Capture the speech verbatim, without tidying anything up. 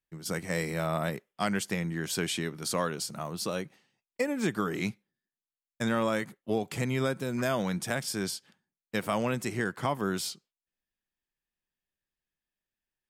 He was like, hey, uh, I understand you're associated with this artist. And I was like, in a degree. And they're like, well, can you let them know in Texas, if I wanted to hear covers,